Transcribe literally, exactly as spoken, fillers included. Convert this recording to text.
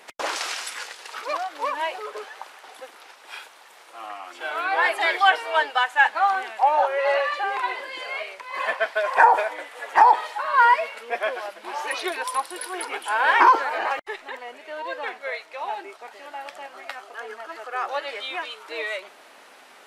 Right, worse one, basa. Oh, help! Help! Hi! Is she the sausage lady? Hi! What have you been doing?